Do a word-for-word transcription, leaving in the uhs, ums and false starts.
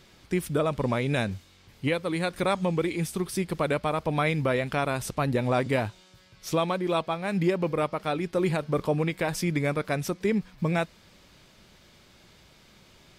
aktif dalam permainan. Ia terlihat kerap memberi instruksi kepada para pemain Bayangkara sepanjang laga. Selama di lapangan, dia beberapa kali terlihat berkomunikasi dengan rekan setim mengatur